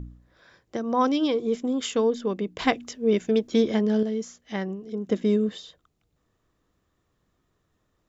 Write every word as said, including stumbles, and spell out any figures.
The morning and evening shows will be packed with meaty analysis and interviews.